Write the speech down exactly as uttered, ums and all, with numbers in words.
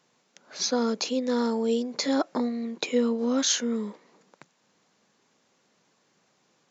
Satina went on to washroom.